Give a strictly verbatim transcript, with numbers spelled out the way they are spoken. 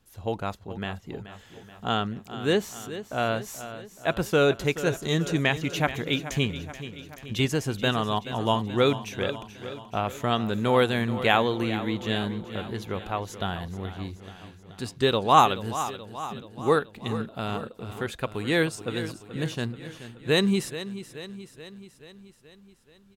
the whole Gospel of Matthew. Um, this uh, episode takes us into Matthew chapter eighteen. Jesus has been on a, a long road trip uh, from the northern Galilee region of Israel-Palestine, where he just did a lot of his work in uh, the first couple years of his mission. Then he